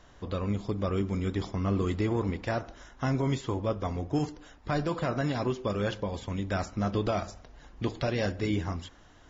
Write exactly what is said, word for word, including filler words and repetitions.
و درون خود برای بنیاد خانه لای دیوار میکرد. هنگامی صحبت به ما گفت پیدا کردن عروس برایش به آسانی دست نداده است. دختری از دی همسایه